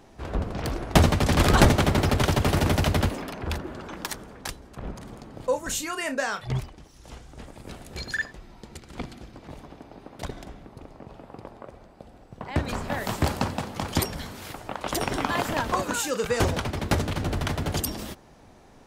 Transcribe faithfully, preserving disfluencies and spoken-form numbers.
Over shield inbound. Enemies hurt. Over shield available.